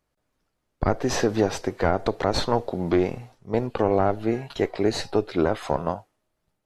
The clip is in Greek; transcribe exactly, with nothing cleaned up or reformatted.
Πάτησε βιαστικά το πράσινο κουμπί μην προλάβει και κλείσει το τηλέφωνο.